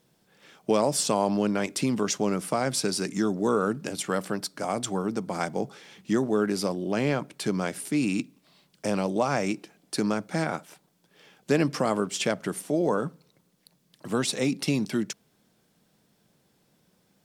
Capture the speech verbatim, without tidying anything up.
Well, Psalm one nineteen, verse one oh five says that your word, that's referenced God's word, the Bible, your word is a lamp to my feet and a light to my path. Then in Proverbs chapter four, verse eighteen through twenty,